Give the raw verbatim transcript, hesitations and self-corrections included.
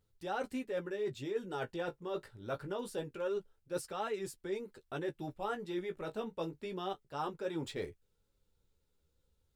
ત્યારથી તેમણે જેલ નાટ્યાત્મક, Lucknow central, the sky is pink અને તૂફાન જેવી પ્રથમ પંક્તિમાં કામ કર્યું છે.